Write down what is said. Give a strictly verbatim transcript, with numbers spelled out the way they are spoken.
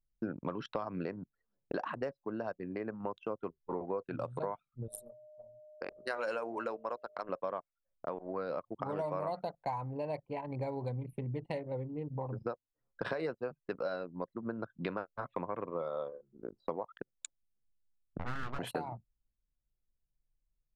ملوش طعم، لان الاحداث كلها بالليل، الماتشات، الخروجات، بالظبط الافراح. بالظبط. يعني لو لو مراتك عامله فرح او اخوك عامل ولو فرح. مراتك عاملة لك يعني جو جميل في البيت هيبقى بالليل برضه. بالظبط. تخيل ده تبقى مطلوب منك جماعه في نهار آه، الصباح كده. لا مش لازم. صعب.